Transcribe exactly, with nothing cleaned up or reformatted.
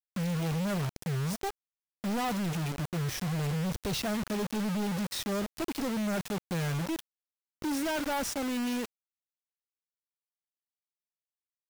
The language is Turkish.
ünlerine baktığımızda Allah bildiği gibi konuşurlar. Muhteşem, kaliteli bir diksiyon. Tabii ki de bunlar çok değerlidir. Bizler daha samimi,